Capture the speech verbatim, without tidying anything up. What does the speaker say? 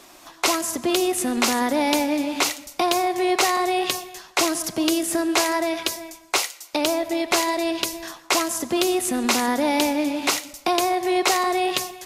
wants to be somebody. Everybody wants to be somebody. Everybody wants to be somebody.